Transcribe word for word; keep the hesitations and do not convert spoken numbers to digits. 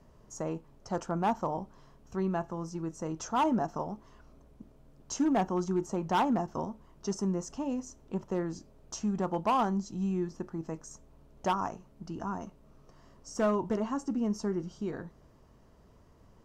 say tetramethyl. Three methyls, you would say trimethyl. Two methyls, you would say dimethyl. Just in this case, if there's two double bonds, you use the prefix di, di. So, but it has to be inserted here.